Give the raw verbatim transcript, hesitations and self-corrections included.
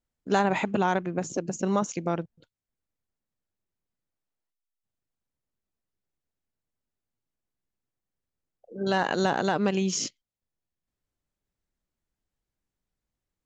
لا انا بحب العربي، بس بس المصري برضه. لا لا لا ماليش.